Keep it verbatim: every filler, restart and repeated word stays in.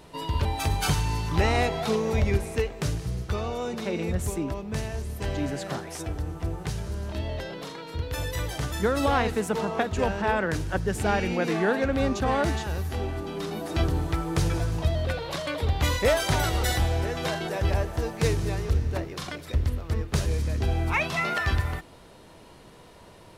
Dictating the seat, Jesus Christ. Your life is a perpetual pattern of deciding whether you're going to be in charge